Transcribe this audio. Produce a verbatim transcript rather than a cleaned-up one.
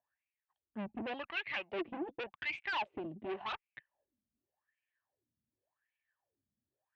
তোমালোকৰ খাদ্যখিনি উৎকৃষ্ট আছিল, বৃহৎ।